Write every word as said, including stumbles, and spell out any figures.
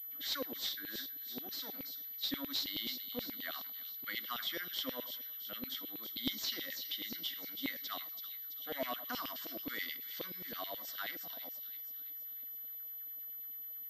受持读诵修习供养，为他宣说，能除一切贫穷业障，或大富贵丰饶财宝。